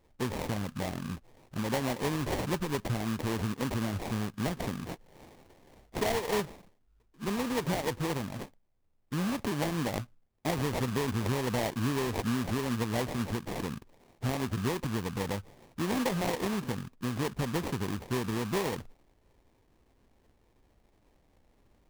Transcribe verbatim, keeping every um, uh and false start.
is shut down, and they don't want any slip of the tongue causing international elections. So if the media can't report on it, you have to wonder, as this debate is all about U S New Zealand relationships and how we could work together better, you wonder how anything will get publicity further abroad.